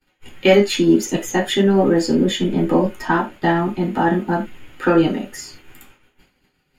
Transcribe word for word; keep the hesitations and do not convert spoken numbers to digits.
It achieves exceptional resolution in both top-down and bottom-up proteomics.